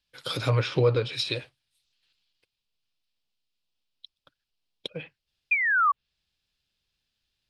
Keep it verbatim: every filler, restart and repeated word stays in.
和他们说的这些。对。